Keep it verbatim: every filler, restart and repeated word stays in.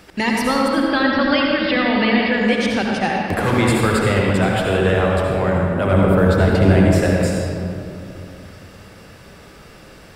Maxwell is the son to Lakers general manager Mitch Kupchak. Kobe's first game was actually the day I was born, November first, nineteen ninety-six.